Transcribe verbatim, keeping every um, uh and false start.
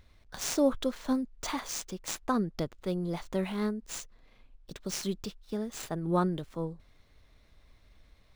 A sort of fantastic, stunted thing left their hands. It was ridiculous and wonderful.